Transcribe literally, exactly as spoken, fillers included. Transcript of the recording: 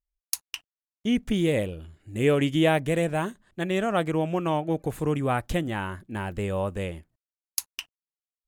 E P L nĩyo rigi ya Ngeretha na nĩ ĩroragĩrwo mũno gũkũ bũrũri wa Kenya na thĩ yothe.